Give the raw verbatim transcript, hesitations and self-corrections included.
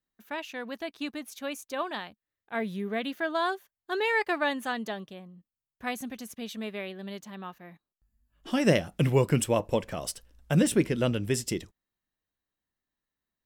Fresher with a Cupid's Choice donut. Are you ready for love? America runs on Dunkin'. Price and participation may vary. Limited time offer. Hi there, and welcome to our podcast. And this week at London Visited,